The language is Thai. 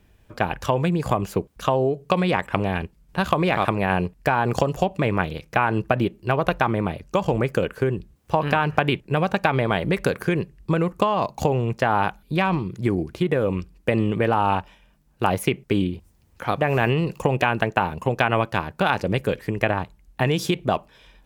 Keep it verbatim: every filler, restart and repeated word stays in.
ประกาศเขาไม่มีความสุขเขาก็ไม่อยากทำงานถ้าเขาไม่อยากทำงานการค้นพบใหม่ๆการประดิษฐ์นวัตกรรมใหม่ๆก็คงไม่เกิดขึ้นพอการประดิษฐ์นวัตกรรมใหม่ๆไม่เกิดขึ้นมนุษย์ก็คงจะย่ำอยู่ที่เดิมเป็นเวลาหลายสิบปีดังนั้นโครงการต่างๆโครงการอวกาศก็อาจจะไม่เกิดขึ้นก็ได้อันนี้คิดแบบ